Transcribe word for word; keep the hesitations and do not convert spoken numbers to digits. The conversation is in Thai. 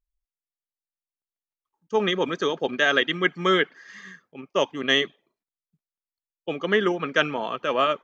ช่วงนี้ผมรู้สึกว่าผมได้อะไรที่มืด ๆ ผมตกอยู่ใน ผมก็ไม่รู้เหมือนกันหมอ แต่ว่า